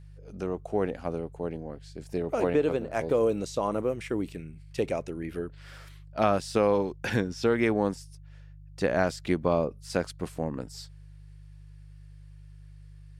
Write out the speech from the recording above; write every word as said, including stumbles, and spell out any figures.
the recording, how the recording works. If they recording, a bit of an echo in the sauna, but I'm sure we can take out the reverb. Uh, so Sergey wants to ask you about sex performance.